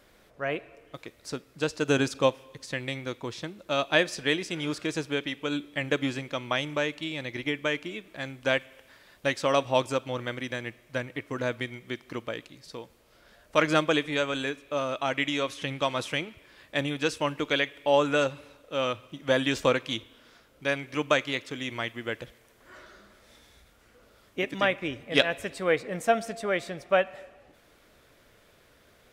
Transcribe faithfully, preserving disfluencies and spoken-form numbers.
right? Okay, so just at the risk of extending the question, uh, I've really seen use cases where people end up using combine by key and aggregate by key, and that like sort of hogs up more memory than it than it would have been with group by key. So, for example, if you have a list, uh, R D D of string comma string, and you just want to collect all the uh, values for a key, then group by key actually might be better. It might be in yeah. that situation, in some situations, but